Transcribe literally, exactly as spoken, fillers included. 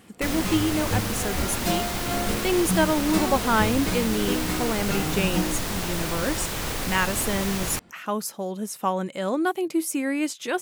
There will be no episode this week. Things got a little behind in the Calamity Jane's universe. Madison's household has fallen ill. Nothing too serious, just